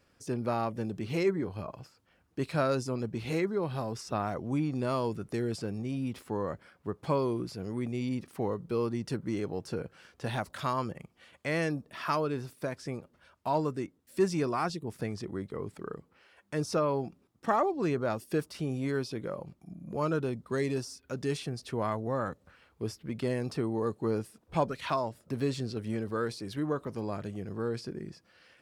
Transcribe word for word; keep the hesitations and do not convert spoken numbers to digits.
It's involved in the behavioral health, because on the behavioral health side, we know that there is a need for repose, and we need for ability to be able to, to have calming, and how it is affecting all of the physiological things that we go through. And so probably about fifteen years ago, one of the greatest additions to our work was to begin to work with public health divisions of universities. We work with a lot of universities.